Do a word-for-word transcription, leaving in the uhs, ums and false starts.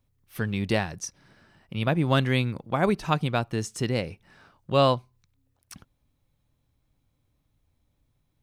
for new dads. And you might be wondering, why are we talking about this today? Well,